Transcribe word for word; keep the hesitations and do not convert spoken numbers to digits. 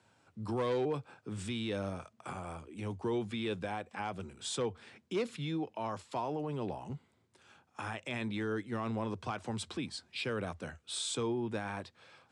grow via, uh, you know, grow via that avenue. So if you are following along uh, and you're you're on one of the platforms, please share it out there so that